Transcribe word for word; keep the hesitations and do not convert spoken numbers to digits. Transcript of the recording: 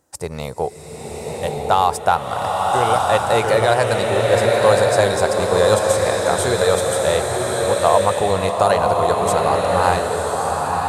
niinku, että taas tämmöinen. Kyllä. Et eikä, eikä heitä niinku, ja sitten toiseksi sen lisäksi, niinku, ja joskus se on syytä, joskus ei. Mutta olen mä kuullut niitä tarinoita, kun joku sanoo, että mä en